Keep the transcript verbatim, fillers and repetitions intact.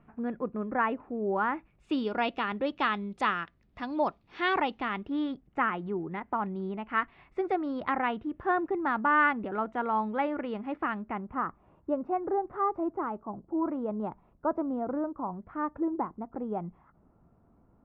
เงินอุดหนุนรายหัวสี่รายการด้วยกันจากทั้งหมดห้ารายการที่จ่ายอยู่ณตอนนี้นะคะซึ่งจะมีอะไรที่เพิ่มขึ้นมาบ้างเดี๋ยวเราจะลองไล่เรียงให้ฟังกันค่ะอย่างเช่นเรื่องค่าใช้จ่ายของผู้เรียนเนี่ยก็จะมีเรื่องของค่าเครื่องแบบนักเรียน